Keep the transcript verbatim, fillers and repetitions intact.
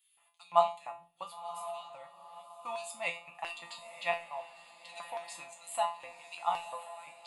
Among them was Will's father, who was made an adjutant general to the forces assembling in the Isle of Wight.